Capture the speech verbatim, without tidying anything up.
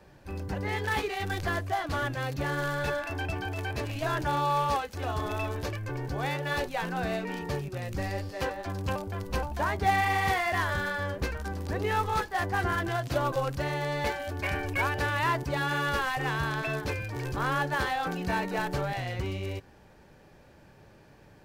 Adena ire metasema na gya. Yo no John. When I no evi vendete. Tajera. Ndio gote kana no jogote. Kana ya tiara. Mada yo kida ya no eri.